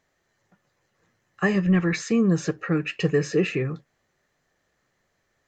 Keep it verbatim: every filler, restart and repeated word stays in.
I have never seen this approach to this issue.